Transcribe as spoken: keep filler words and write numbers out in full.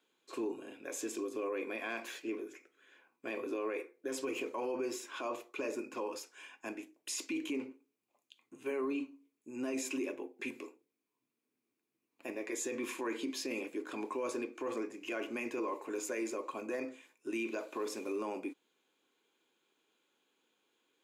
Cool, man. That sister was all right. My aunt, she was, man, it was all right. That's why you can always have pleasant thoughts and be speaking very nicely about people. And like I said before, I keep saying, if you come across any person that's judgmental or criticize or condemn, leave that person alone.